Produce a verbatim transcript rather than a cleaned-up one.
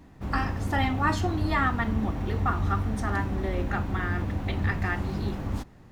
อ่ะแสดงว่าช่วงนี้ยามันหมดหรือเปล่าคะคุณสรัญเลยกลับมาเป็นอาการนี้อีก